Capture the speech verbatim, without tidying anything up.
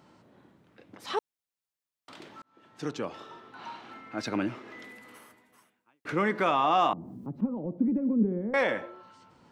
사... 들었죠? 아 잠깐만요. 그러니까 아 차가 어떻게 된 건데?